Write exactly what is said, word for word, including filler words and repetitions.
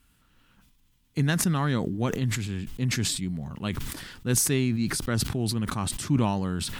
In that scenario, what interests interests you more? Like, let's say the express pull is going to cost two dollars,